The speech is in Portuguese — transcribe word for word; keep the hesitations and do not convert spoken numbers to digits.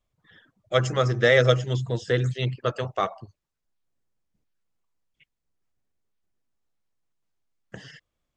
Ótimas ideias, ótimos conselhos. Vim aqui bater um papo.